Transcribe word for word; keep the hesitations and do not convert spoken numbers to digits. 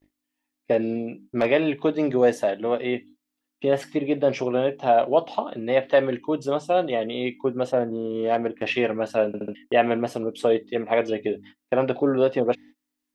كان مجال الكودينج واسع، اللي هو إيه، في ناس كتير جدًا شغلانتها واضحة إن هي بتعمل كودز مثلًا، يعني إيه كود مثلًا يعمل كاشير مثلًا، يعمل مثلًا ويب سايت، يعمل حاجات زي كده، الكلام ده كله دلوقتي ما بقاش